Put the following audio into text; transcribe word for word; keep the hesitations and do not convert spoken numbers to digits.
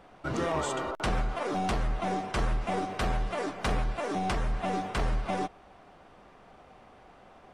Lost.